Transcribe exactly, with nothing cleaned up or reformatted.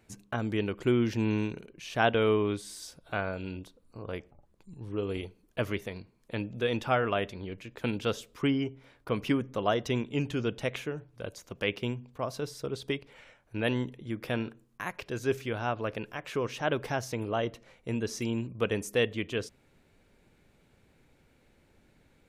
ambient occlusion, shadows, and like really everything. And the entire lighting, you can just pre-compute the lighting into the texture. That's the baking process, so to speak. And then you can act as if you have like an actual shadow casting light in the scene, but instead you just